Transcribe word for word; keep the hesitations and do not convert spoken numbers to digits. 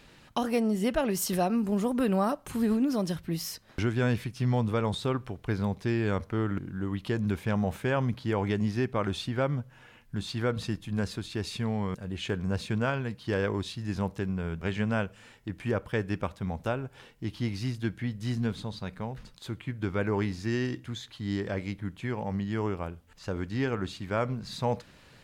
Organisé par le CIVAM. Bonjour Benoît, pouvez-vous nous en dire plus ? Je viens effectivement de Valençol pour présenter un peu le, le week-end de Ferme en Ferme qui est organisé par le CIVAM. Le CIVAM, c'est une association à l'échelle nationale qui a aussi des antennes régionales et puis après départementales et qui existe depuis dix-neuf cent cinquante, s'occupe de valoriser tout ce qui est agriculture en milieu rural. Ça veut dire le CIVAM, Centre